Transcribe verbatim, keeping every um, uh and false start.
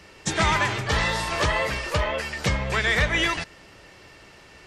Started. Whenever you